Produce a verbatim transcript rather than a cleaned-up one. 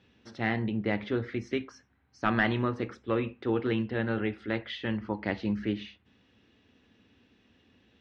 Understanding the actual physics, some animals exploit total internal reflection for catching fish.